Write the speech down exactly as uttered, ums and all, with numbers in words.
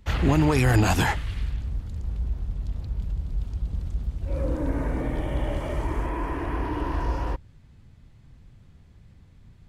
one way or another.